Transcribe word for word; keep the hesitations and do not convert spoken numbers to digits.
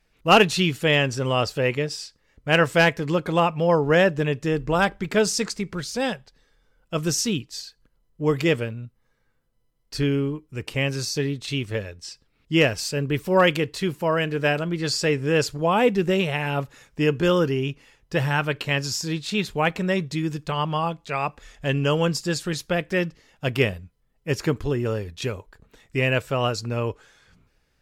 A lot of Chief fans in Las Vegas. Matter of fact, it looked a lot more red than it did black because sixty percent of the seats were given to the Kansas City Chiefheads. Yes, and before I get too far into that, let me just say this. Why do they have the ability to have a Kansas City Chiefs? Why can they do the tomahawk chop and no one's disrespected? Again, it's completely a joke. The N F L has no